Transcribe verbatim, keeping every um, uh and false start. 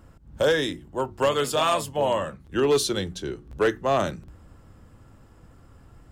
Hey, we're Brothers Osborne. You're listening to Break Mine.